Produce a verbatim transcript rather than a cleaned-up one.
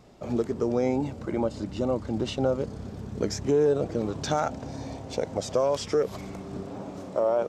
Look at the wing, pretty much the general condition of it. Looks good. Look at the top. Check my stall strip. All right,